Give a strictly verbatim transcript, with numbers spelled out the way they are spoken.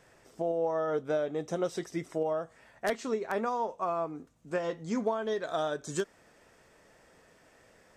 for the Nintendo sixty-four. Actually, I know um, that you wanted uh, to just